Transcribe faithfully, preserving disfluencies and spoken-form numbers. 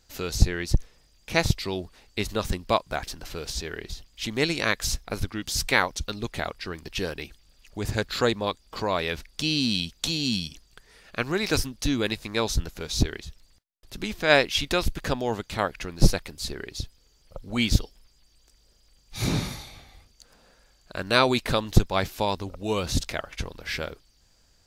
first series, Kestrel is nothing but that in the first series. She merely acts as the group's scout and lookout during the journey, with her trademark cry of "Gee, gee," and really doesn't do anything else in the first series. To be fair, she does become more of a character in the second series. Weasel. And now we come to by far the worst character on the show.